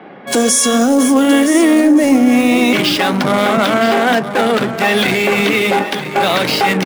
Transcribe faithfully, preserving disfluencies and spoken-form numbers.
तसव्वुर में शमा तो जले रोशन